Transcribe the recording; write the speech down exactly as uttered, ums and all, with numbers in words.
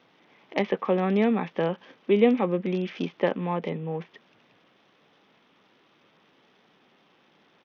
as A colonial master William probably feasted more than most